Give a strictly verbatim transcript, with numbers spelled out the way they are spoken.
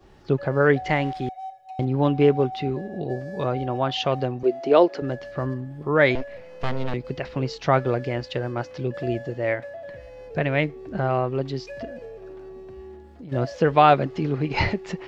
look are very tanky, and you won't be able to, uh, you know, one-shot them with the ultimate from Rey, then, you know, you could definitely struggle against Jedi Master Luke lead there. But anyway, uh, let's just, you know, survive until we get